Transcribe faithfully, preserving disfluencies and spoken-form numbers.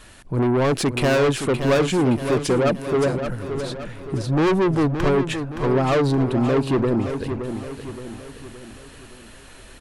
When he wants a carriage for pleasure, he fits it up for that purpose. His movable perch allows him to make it anything.